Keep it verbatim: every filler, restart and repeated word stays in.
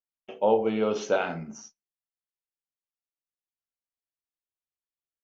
over your sands.